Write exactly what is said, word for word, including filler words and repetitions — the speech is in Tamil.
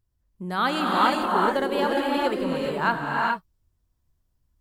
நாயை வாரத்துக்கு ஒரு தடவையாவது குளிக்க வைக்க மாட்டியா?